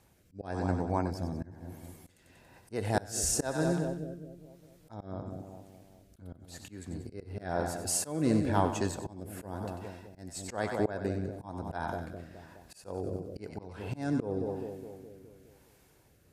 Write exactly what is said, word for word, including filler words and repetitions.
why the number one is on there. It has seven, um, uh, excuse me, it has sewn-in pouches on the front and strike webbing on the back. So it will handle